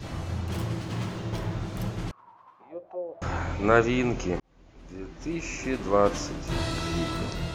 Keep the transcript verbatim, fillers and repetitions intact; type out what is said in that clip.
новинки две тысячи двадцать клипы.